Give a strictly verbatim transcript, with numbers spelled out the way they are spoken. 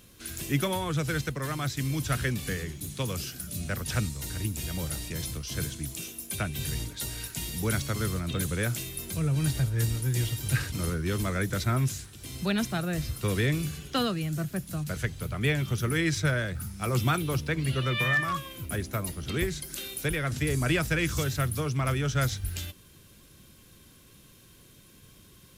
¿Y cómo vamos a hacer este programa sin mucha gente? Todos derrochando cariño y amor hacia estos seres vivos tan increíbles. Buenas tardes, don Antonio Perea. Todos. Hola, buenas tardes, nos de Dios a todos. Nos de Dios, Margarita Sanz. Buenas tardes. ¿Todo bien? Todo bien, perfecto. Perfecto, también José Luis, eh, a los mandos técnicos del programa. Ahí está don José Luis. Celia García y María Cereijo, esas dos maravillosas